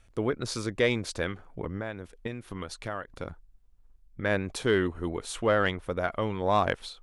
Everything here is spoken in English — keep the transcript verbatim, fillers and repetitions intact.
The witnesses against him were men of infamous character, men too who were swearing for their own lives.